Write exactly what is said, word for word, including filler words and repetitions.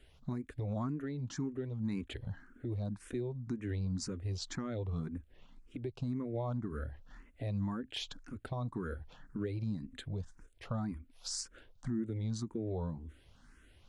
like the wandering children of nature who had filled the dreams of his childhood, he became a wanderer and marched a conqueror, radiant with triumphs, through the musical world.